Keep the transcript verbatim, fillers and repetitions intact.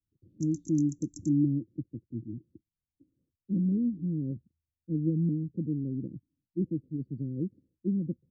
things that promote effectiveness. And we have a remarkable leader with us here today. We have the